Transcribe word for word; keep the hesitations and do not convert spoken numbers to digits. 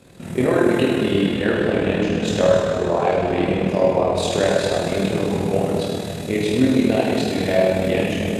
In order to get the airplane engine to start reliably and with a lot of stress on the internal components, it's really nice to have the engine